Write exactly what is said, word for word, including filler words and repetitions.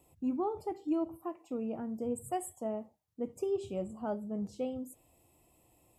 He worked at York factory under his sister Letitia's husband James.